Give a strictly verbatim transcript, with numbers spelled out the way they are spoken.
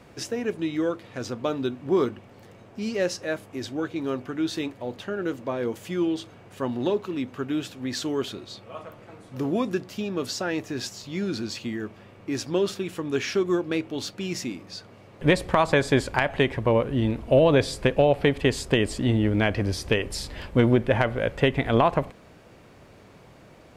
The state of New York has abundant wood. E S F is working on producing alternative biofuels from locally produced resources. The wood the team of scientists uses here is mostly from the sugar maple species. This process is applicable in all the sta all fifty states in the United States. We would have uh, taken a lot of